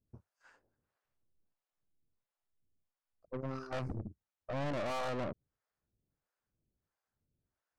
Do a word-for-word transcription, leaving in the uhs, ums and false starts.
اه اه اه لا.